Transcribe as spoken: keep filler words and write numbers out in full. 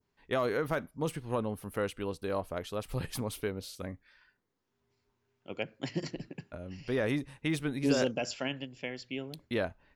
Yeah, in fact, most people probably know him from Ferris Bueller's Day Off, actually. That's probably his most famous thing. Okay. um, but yeah, he, he's been... He's he was a, the best friend in Ferris Bueller? Yeah.